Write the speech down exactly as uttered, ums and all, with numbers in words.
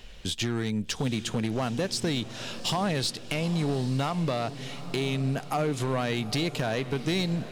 during twenty twenty-one. That's the highest annual number in over a decade. But then